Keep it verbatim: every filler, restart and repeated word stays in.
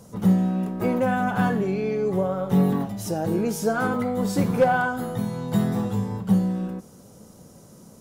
inaaliw ang sarili sa musika.